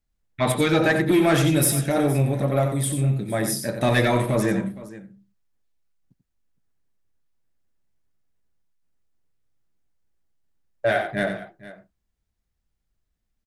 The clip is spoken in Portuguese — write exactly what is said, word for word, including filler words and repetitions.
Umas coisas até que tu imagina assim, cara, eu não vou trabalhar com isso nunca, mas é, tá legal de fazer, né? É, é.